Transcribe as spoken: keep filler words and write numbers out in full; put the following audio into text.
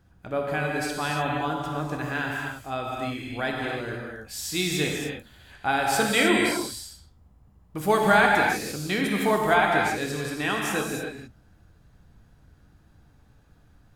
about kind of this final month, month and a half of the regular season. Uh, some news before practice. Some news before practice, as it was announced that the